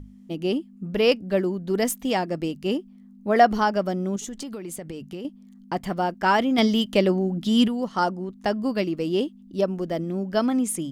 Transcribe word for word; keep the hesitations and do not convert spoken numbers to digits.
ಉದಾಹರಣೆಗೆ ಬ್ರೇಕ್‌ಗಳು ದುರಸ್ತಿಯಾಗಬೇಕೇ, ಒಳಭಾಗವನ್ನು ಶುಚಿಗೊಳಿಸಬೇಕೇ ಅಥವಾ ಕಾರಿನಲ್ಲಿ ಕೆಲವು ಗೀರು ಹಾಗೂ ತಗ್ಗುಗಳಿವೆಯೇ ಎಂಬುದನ್ನು ಗಮನಿಸಿ.